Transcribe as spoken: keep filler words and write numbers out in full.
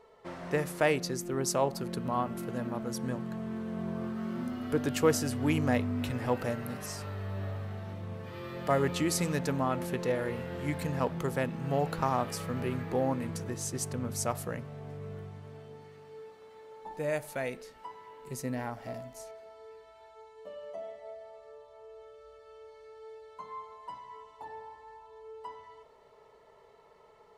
Their fate is the result of demand for their mother's milk. But the choices we make can help end this. By reducing the demand for dairy, you can help prevent more calves from being born into this system of suffering. Their fate is in our hands.